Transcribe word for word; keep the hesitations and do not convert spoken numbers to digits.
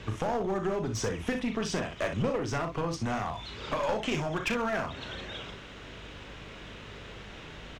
The fall wardrobe and save fifty percent at Miller's Outpost now. Uh, okay, Homer, turn around.